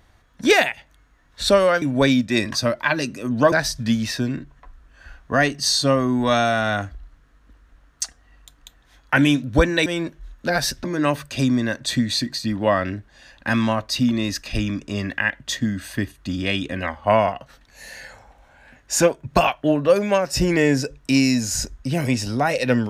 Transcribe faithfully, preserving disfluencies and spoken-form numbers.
Yeah. So I weighed in. So Alec, that's decent, right? So, uh, I mean, when they, I mean, that's, Romanov came in at two sixty-one and Martinez came in at two fifty-eight and a half. So, but although Martinez is, you know, he's lighter than